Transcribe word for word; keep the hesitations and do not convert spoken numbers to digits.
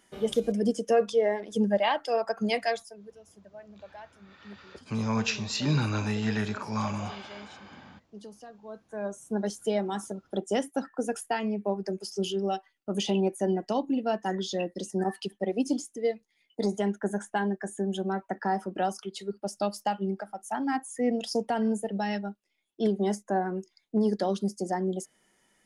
Если подводить итоги января, то, как мне кажется, он выдался довольно богатым и на Мне политическом очень фоне, и в сильно целом с надоели учетом рекламу. ситуации женщин. Начался год э, с новостей о массовых протестах в Казахстане. Поводом послужило повышение цен на топливо, а также перестановки в правительстве. Президент Казахстана Касым-Жомарт Токаев убрал с ключевых постов ставленников отца нации Нурсултана Назарбаева, и вместо них должности заняли